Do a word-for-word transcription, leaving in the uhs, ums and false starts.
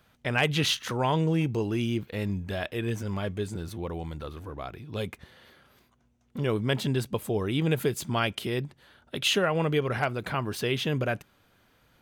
And I just strongly believe in that it isn't my business what a woman does with her body. Like, you know, we've mentioned this before. Even if it's my kid, like, sure, I want to be able to have the conversation, but at